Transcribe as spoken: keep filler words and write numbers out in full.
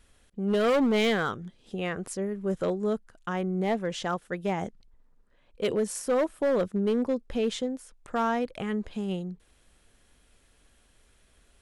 "No, ma'am," he answered, with a look I never shall forget. It was so full of mingled patience, pride, and pain.